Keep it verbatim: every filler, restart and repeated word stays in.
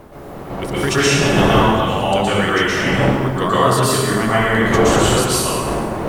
With Christian and Ellen on all delivery training, regardless of your primary coach or service level,